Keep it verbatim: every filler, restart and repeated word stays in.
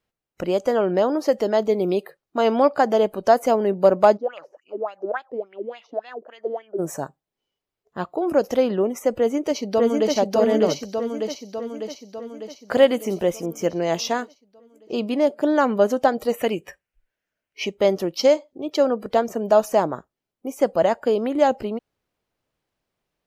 Prietenul meu nu se temea de nimic, mai mult ca de reputația unui bărbat gelos. El o adora pe Emilia și avea încredere în dânsa. Acum vreo trei luni se prezintă și domnul de Chateau și domnul și domnul și domnul și credeți-mi presimțiri, nu-i așa? Ei bine, când l-am văzut am tresărit. Și pentru ce? Nici eu nu puteam să-mi dau seama. Mi se părea că Emilia a primit